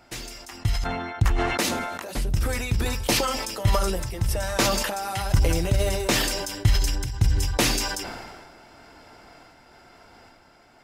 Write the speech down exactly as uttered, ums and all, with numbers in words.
That's a pretty big trunk on my Lincoln Town car, ain't it?